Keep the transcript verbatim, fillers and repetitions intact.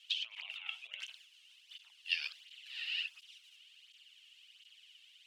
Something like that, whatever. Yeah.